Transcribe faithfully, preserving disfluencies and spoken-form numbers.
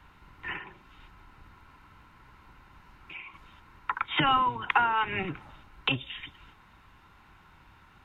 So um, it's